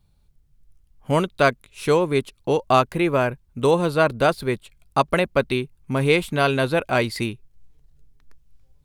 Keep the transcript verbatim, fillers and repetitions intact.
ਹੁਣ ਤੱਕ ਸ਼ੋਅ ਵਿੱਚ ਉਹ ਆਖਰੀ ਵਾਰ ਦੋ ਹਜ਼ਾਰ ਦਸ ਵਿੱਚ ਆਪਣੇ ਪਤੀ ਮਹੇਸ਼ ਨਾਲ ਨਜ਼ਰ ਆਈ ਸੀ।